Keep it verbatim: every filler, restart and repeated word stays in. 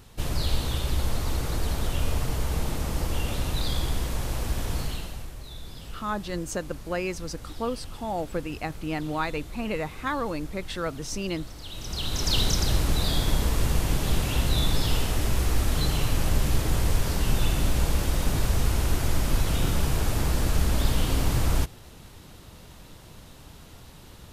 Hodgins said the blaze was a close call for the F D N Y. They painted a harrowing picture of the scene and